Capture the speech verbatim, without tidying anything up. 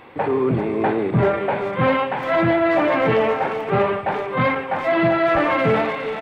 तूने